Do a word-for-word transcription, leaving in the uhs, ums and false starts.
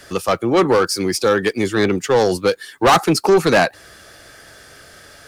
the fucking woodworks, and we started getting these random trolls. But Rokfin's cool for that.